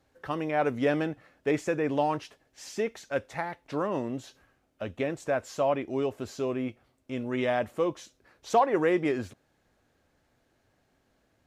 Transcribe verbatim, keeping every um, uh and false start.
coming out of Yemen. They said they launched six attack drones against that Saudi oil facility in Riyadh. Folks, Saudi Arabia is